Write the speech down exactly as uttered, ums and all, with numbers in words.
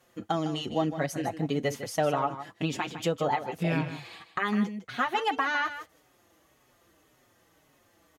only one person that can do this for so long when you're trying to juggle everything. Yeah. And having a bath